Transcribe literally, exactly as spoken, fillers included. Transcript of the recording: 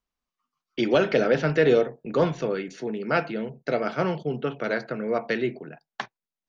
Igual que la vez anterior, Gonzo y Funimation trabajaron juntos para esta nueva película.